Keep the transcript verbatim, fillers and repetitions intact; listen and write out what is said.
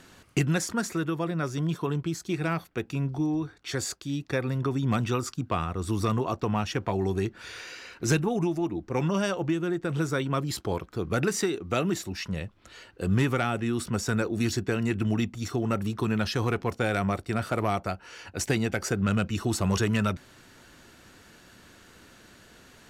I dnes jsme sledovali na zimních olympijských hrách v Pekingu český curlingový manželský pár Zuzanu a Tomáše Paulovi. Ze dvou důvodů. Pro mnohé objevili tenhle zajímavý sport. Vedli si velmi slušně. My v rádiu jsme se neuvěřitelně dmuli pýchou nad výkony našeho reportéra Martina Charváta. Stejně tak se dmeme pýchou samozřejmě nad